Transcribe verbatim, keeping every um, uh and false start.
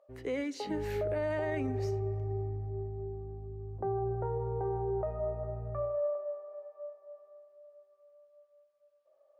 Picture frames.